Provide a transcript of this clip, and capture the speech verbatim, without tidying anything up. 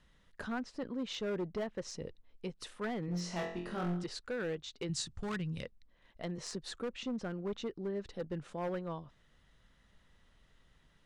constantly showed a deficit, its friends had become discouraged in supporting it, and the subscriptions on which it lived had been falling off.